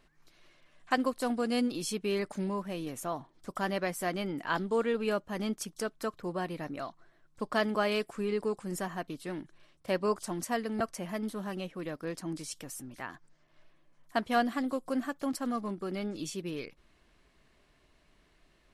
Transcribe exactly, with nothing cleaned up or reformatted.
한국 정부는 이십이일 국무회의에서 북한의 발사는 안보를 위협하는 직접적 도발이라며 북한과의 구일구 군사합의 중 대북 정찰능력 제한 조항의 효력을 정지시켰습니다. 한편 한국군 합동참모본부는 이십이일